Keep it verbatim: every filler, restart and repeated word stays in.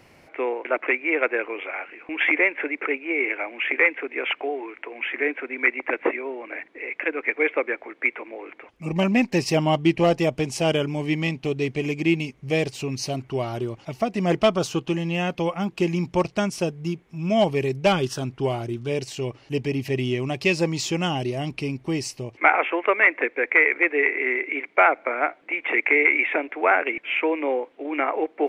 La preghiera del rosario, un silenzio di preghiera, un silenzio di ascolto, un silenzio di meditazione, e credo che questo abbia colpito molto. Normalmente siamo abituati a pensare al movimento dei pellegrini verso un santuario. A Fatima il Papa ha sottolineato anche l'importanza di muovere dai santuari verso le periferie, una chiesa missionaria anche in questo. Ma assolutamente, perché vede, eh, il Papa dice che i santuari sono una opportunità